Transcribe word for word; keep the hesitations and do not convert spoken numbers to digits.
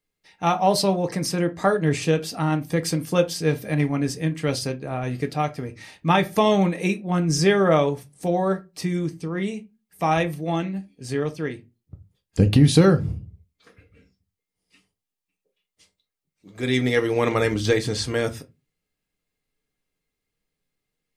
Uh, also, we'll consider partnerships on fix and flips if anyone is interested. Uh, you could talk to me. My phone, eight one zero, four two three, five one zero three. Thank you, sir. Good evening, everyone. My name is Jason Smith.